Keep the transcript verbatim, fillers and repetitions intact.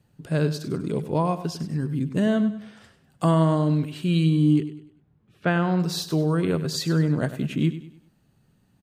Lopez to go to the Oval Office and interview them. Um, he found the story of a Syrian refugee